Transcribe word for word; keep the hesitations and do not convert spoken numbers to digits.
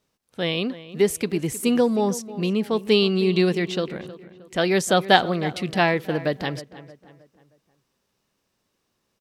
Flayne, this could be the single most meaningful thing you do with your children. Tell yourself that when you're too tired for the bedtime.